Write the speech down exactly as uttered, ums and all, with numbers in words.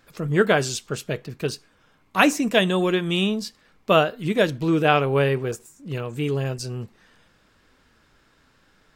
from your guys' perspective, because I think I know what it means, but you guys blew that away with, you know, V LANs and